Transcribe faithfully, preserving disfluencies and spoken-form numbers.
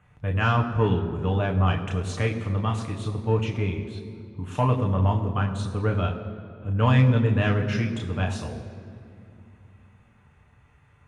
They now pulled with all their might to escape from the muskets of the Portuguese, who followed them along the banks of the river, annoying them in their retreat to the vessel.